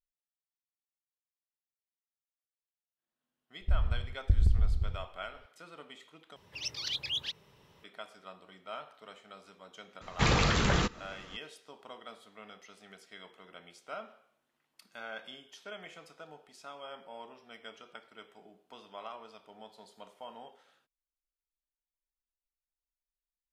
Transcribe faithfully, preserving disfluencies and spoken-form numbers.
Witam, Dawid Gaty ze strony speda kropka p l. Chcę zrobić krótką aplikację dla Androida, która się nazywa Gentle Alarm. Jest to program zrobiony przez niemieckiego programistę. I cztery miesiące temu pisałem o różnych gadżetach, które po pozwalały za pomocą smartfonu